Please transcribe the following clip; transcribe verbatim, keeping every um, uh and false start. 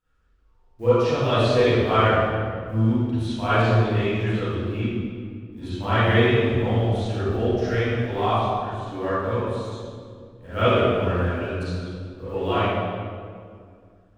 What shall I say of Byron, who, despising the dangers of the deep, is migrating with almost their whole train of philosophers to our coasts, and other foreign evidences of the light?